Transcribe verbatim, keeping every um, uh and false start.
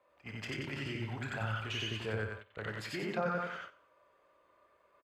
Die tägliche gute Nachtgeschichte. Da gibt es jeden Tag